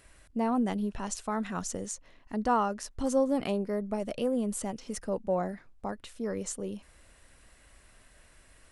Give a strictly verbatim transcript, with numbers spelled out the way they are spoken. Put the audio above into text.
Now and then he passed farmhouses, and dogs, puzzled and angered by the alien scent his coat bore, barked furiously.